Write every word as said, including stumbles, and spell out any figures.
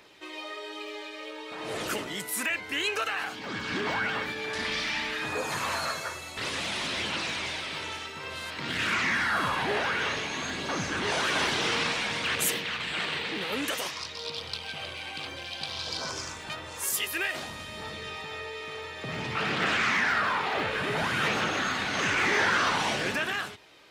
こいつでビンゴだ。なんだと。沈め。無駄だ。